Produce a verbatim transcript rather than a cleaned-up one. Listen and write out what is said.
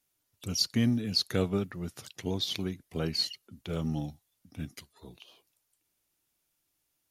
The skin is covered with closely placed dermal denticles.